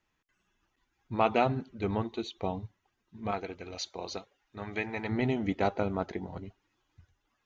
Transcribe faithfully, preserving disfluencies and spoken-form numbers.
Madame de Montespan, madre della sposa, non venne nemmeno invitata al matrimonio.